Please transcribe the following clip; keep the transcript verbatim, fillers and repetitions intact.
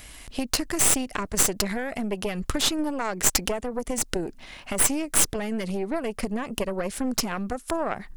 He took a seat opposite to her and began pushing the logs together with his boot, as he explained that he really could not get away from town before.